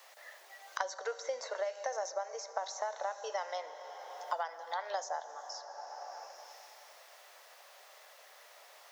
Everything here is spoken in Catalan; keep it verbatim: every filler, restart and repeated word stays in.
Els grups d'insurrectes es van dispersar ràpidament, abandonant les armes.